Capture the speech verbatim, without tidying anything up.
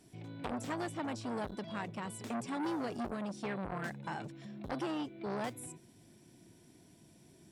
And tell us how much you love the podcast and tell me what you want to hear more of. Okay, let's